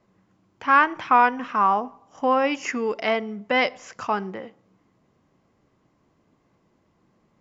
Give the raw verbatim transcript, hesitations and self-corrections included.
Tan Tarn How Hoey Choo and Babes Conde